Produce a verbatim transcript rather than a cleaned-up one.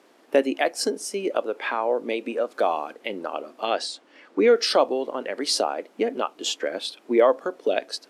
that the excellency of the power may be of God and not of us. We are troubled on every side, yet not distressed. We are perplexed,